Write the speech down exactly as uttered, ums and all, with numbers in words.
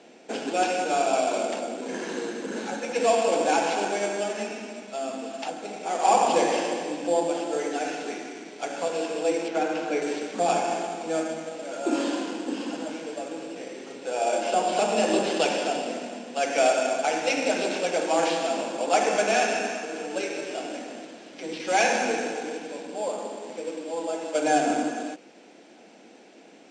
But uh, I think it's also a natural way of learning. Um, I think our objects inform us very nicely. I call this delayed translated surprise. You know, uh, I'm not sure about this case, but uh, some, something that looks like something. Like a, I think that looks like a marshmallow, or like a banana. It's related to something. You can translate it more. It can look more like a banana.